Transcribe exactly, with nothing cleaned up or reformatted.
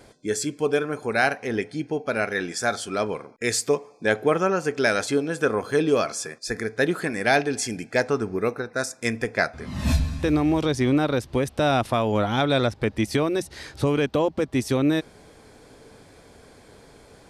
y así poder mejorar el equipo para realizar su labor. Esto, de acuerdo a las declaraciones de Rogelio Arce, secretario general del Sindicato de Burócratas en Tecate. No hemos recibido una respuesta favorable a las peticiones, sobre todo peticiones